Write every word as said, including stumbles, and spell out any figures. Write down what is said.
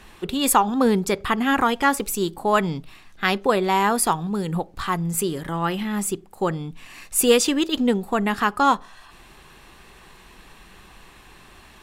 อยู่ที่ สองหมื่นเจ็ดพันห้าร้อยเก้าสิบสี่ คนหายป่วยแล้ว สองหมื่นหกพันสี่ร้อยห้าสิบ คนเสียชีวิตอีกหนึ่งคนนะคะก็